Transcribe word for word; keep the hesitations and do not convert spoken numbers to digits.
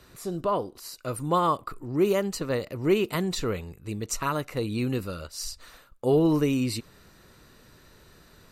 and bolts of Mark re-enter- re-entering the Metallica universe all these